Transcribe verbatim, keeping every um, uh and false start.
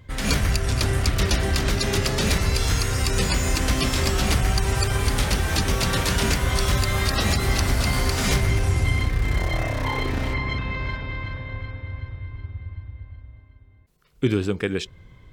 Üdvözlöm, kedves